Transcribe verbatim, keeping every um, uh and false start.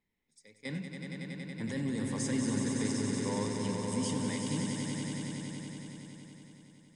Taken, and then we emphasize on the basic role in decision making.